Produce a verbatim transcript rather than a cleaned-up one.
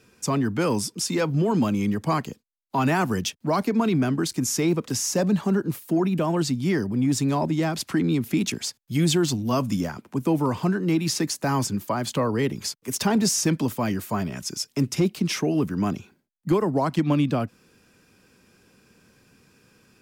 It's on your bills, so you have more money in your pocket. On average, Rocket Money members can save up to seven hundred forty dollars a year when using all the app's premium features. Users love the app with over one hundred eighty-six thousand five-star ratings. It's time to simplify your finances and take control of your money. Go to rocket money dot com.